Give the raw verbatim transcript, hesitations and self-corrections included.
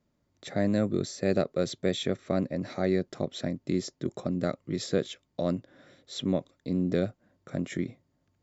China will set up A special fund and hire top scientists to conduct research on smog in the country